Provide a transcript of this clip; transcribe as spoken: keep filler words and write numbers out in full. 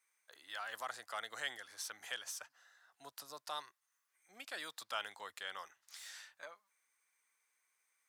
ja ei varsinkaan niin kuin hengellisessä mielessä. Mutta tota, mikä juttu tämä nyt oikein on?